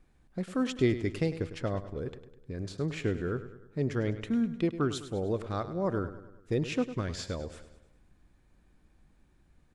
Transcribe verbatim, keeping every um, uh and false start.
I first ate the cake of chocolate, then some sugar, and drank two dippers full of hot water, then shook myself.